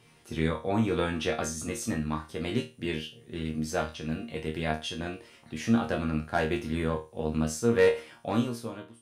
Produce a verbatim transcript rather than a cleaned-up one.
on yıl önce Aziz Nesin'in mahkemelik bir e, mizahçının, edebiyatçının, düşün adamının kaybediliyor olması ve on yıl sonra bu